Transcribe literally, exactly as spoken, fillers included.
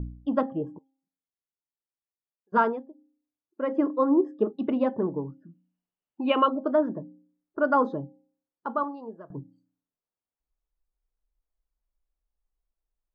и закреслил. «Заняты?» – спросил он низким и приятным голосом. «Я могу подождать. Продолжай. Обо мне не забудь».